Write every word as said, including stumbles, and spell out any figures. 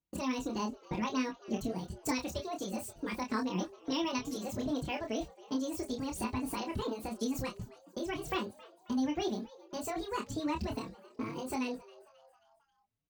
Sarah and I dead, but right now, you're too late. So after speaking with Jesus, Martha called Mary. Mary ran up to Jesus, weeping in terrible grief, and Jesus was deeply upset by the sight of her pain, and it says Jesus wept. These were his friends, and they were grieving, and so he wept. He wept with them. Uh, and so then